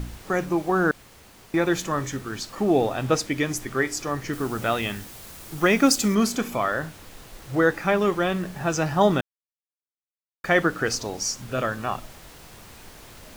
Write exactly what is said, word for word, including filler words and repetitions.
Spread the word. The other stormtroopers. Cool, and thus begins the Great Stormtrooper Rebellion. Rey goes to Mustafar, where Kylo Ren has a helmet of kyber crystals that are not.